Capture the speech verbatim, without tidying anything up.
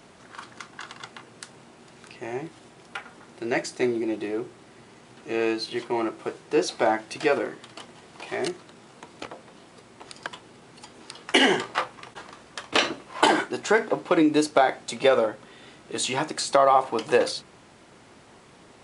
Okay. The next thing you're going to do is you're going to put this back together. Okay. The trick of putting this back together is you have to start off with this.